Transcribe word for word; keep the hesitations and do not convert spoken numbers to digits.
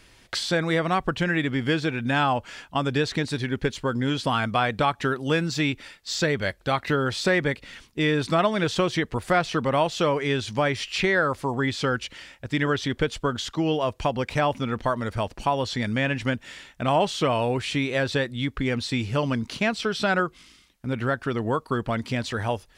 And we have an opportunity to be visited now on the Disc Institute of Pittsburgh Newsline by Doctor Lindsay Sabik. Doctor Sabik is not only an associate professor, but also is vice chair for research at the University of Pittsburgh School of Public Health in the Department of Health Policy and Management. And also she is at U P M C Hillman Cancer Center and the director of the work group on cancer health